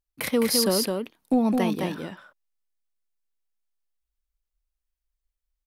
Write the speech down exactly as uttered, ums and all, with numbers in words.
créosol ou en tailleur.